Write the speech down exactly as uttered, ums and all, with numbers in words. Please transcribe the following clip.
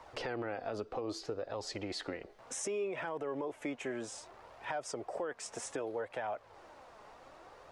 camera as opposed to the L C D screen. Seeing how the remote features have some quirks to still work out,